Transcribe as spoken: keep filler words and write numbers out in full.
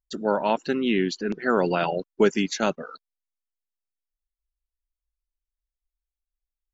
were often used in parallel with each other.